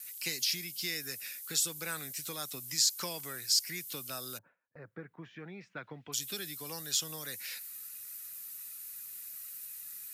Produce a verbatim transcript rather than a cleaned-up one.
che ci richiede questo brano intitolato Discover, scritto dal eh, percussionista, compositore di colonne sonore